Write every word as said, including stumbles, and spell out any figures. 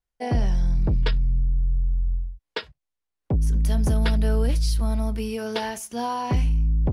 Sometimes I wonder which one will be your last lie.